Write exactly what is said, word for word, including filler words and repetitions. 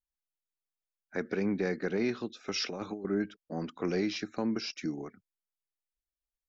Hy bringt dêr geregeld ferslach oer út oan it Kolleezje fan Bestjoer.